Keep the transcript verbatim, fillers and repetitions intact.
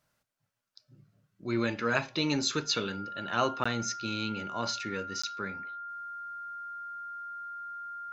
We went rafting in Switzerland and alpine skiing in Austria this spring.